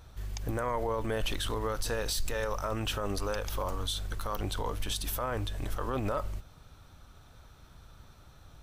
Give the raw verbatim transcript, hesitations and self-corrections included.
And now our world matrix will rotate, scale and translate for us according to what we've just defined. And if I run that,